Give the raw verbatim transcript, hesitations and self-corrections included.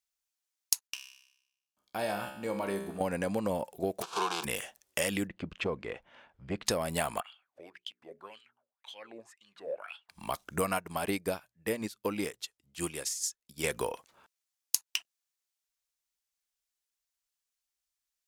Aya nĩo marĩ ngumo nene mũno gũkũ bũrũri-inĩ: Eliud Kipchoge, Victor Wanyama, Faith Kipyegon, Collins Injera, McDonald Mariga, Dennis Oliech, Julius Yego.